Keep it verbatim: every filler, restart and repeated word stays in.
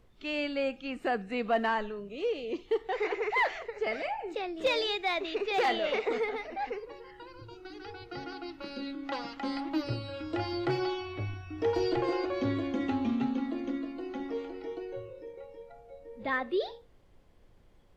केले की सब्जी बना लूंगी। चले चलिए दादी चलिए। दादी